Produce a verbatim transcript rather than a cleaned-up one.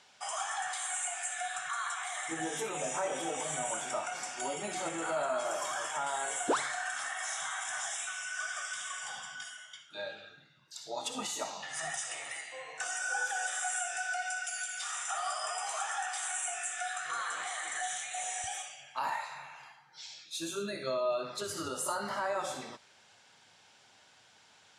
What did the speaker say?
就是这个美它有这个功能，我知道。我那个时候就在它。对，哇，这么响！哎，其实那个这次三胎要是你们。